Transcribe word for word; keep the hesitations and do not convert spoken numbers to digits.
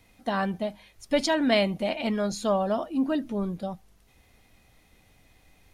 Specialmente, e non solo, in quel punto.